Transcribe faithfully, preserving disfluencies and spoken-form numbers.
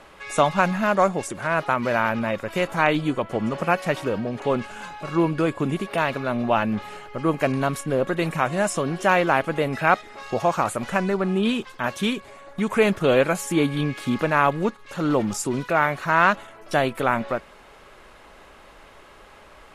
สองพันห้าร้อยหกสิบห้า ตามเวลาในประเทศไทยอยู่กับผมนพรัตน์ชัยเฉลิมมงคลรวมโดยคุณทิติการกำลังวันร่วมกันนำเสนอประเด็นข่าวที่น่าสนใจหลายประเด็นครับหัวข้อข่าวสำคัญในวันนี้อาทิยูเครนเผยรัสเซียยิงขีปนาวุธถล่มศูนย์กลางค้าใจกลางประ